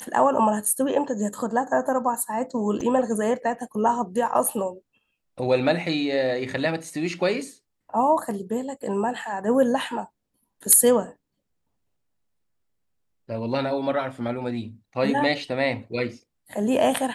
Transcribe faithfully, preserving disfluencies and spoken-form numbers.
في الاول، امال هتستوي امتى؟ دي هتاخد لها ثلاثة اربعة ساعات، والقيمه الغذائيه بتاعتها كلها هتضيع اصلا. هو الملح ي- يخليها ما تستويش كويس؟ اه، خلي بالك الملح عدو اللحمه في السوى. لا والله انا اول مره اعرف المعلومه دي. طيب لا، ماشي تمام كويس. خليه اخر